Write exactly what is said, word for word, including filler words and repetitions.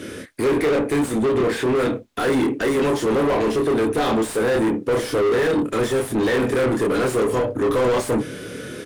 غير كده بتنزل ضد برشلونه اي اي ماتش من الاربع ماتشات اللي بتلعبوا السنه دي برشا وريال، انا شايف ان اللعيبه كتير بتبقى نازله رقابه اصلا